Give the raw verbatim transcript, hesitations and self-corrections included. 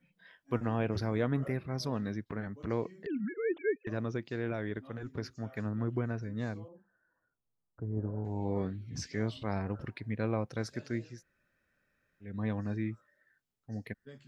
Pero no, a ver, o sea, obviamente hay razones. Y por ejemplo, ella no se quiere la vivir con él, pues como que no es muy buena señal. Pero es que es raro porque mira la otra vez que tú dijiste el problema y aún así como que